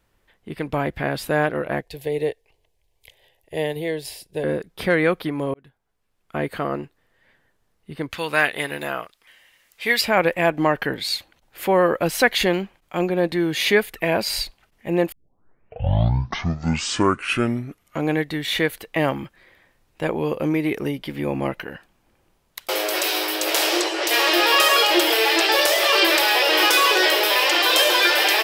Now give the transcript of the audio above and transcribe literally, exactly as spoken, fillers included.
You can bypass that or activate it. And here's the karaoke mode icon. You can pull that in and out. Here's how to add markers. For a section, I'm going to do Shift S, and then on to the section, I'm going to do Shift M. That will immediately give you a marker.